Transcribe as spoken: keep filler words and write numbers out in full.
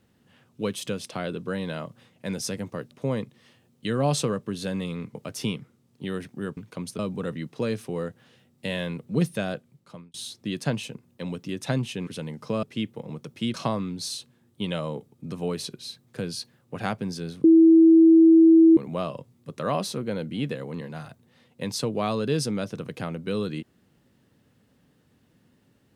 which does tire the brain out. And the second part, point, you're also representing a team. You're, you're comes the whatever you play for, and with that comes the attention, and with the attention, presenting a club, people, and with the people comes, you know, the voices. Because what happens is, went well, but they're also going to be there when you're not. And so while it is a method of accountability,